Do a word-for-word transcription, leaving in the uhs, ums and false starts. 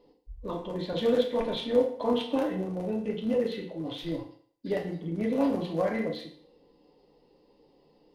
L'autorització d'explotació consta en el model de guia de circulació i ha d'imprimir-la l'usuari del sitio.